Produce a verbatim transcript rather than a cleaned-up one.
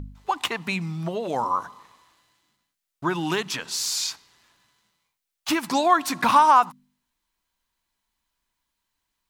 What could be more religious? Give glory to God.